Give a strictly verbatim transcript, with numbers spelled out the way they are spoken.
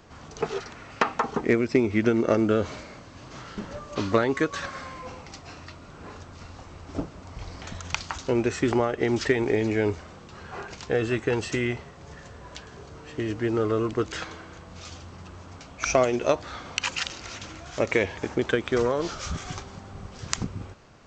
Everything hidden under a blanket. And this is my M ten engine. As you can see, she's been a little bit shined up. Okay, let me take you around.